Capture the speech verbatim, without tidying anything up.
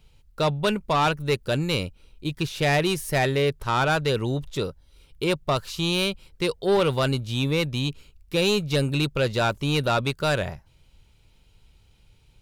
Cubbon park दे कन्नै इक शैह्‌री सैले थाह्‌रा दे रूप च, एह् पक्षियें ते होर वन्यजीवें दी केईं जंगली प्रजातियें दा बी घर ऐ।